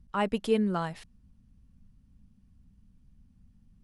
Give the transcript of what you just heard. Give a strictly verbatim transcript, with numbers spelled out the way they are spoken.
I begin life.